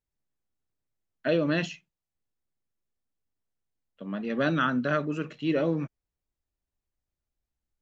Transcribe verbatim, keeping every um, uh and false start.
ايوه ماشي. طب ما اليابان عندها جزر كتير قوي.